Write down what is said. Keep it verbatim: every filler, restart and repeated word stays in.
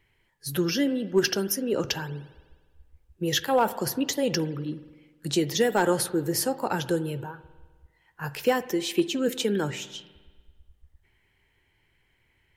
z dużymi, błyszczącymi oczami. Mieszkała w kosmicznej dżungli, gdzie drzewa rosły wysoko aż do nieba, a kwiaty świeciły w ciemności.